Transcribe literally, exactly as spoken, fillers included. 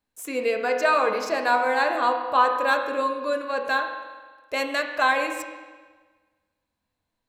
सिनेमाच्या ऑडिशनावेळार हांव पात्रांत रंगून वतां तेन्ना काळीज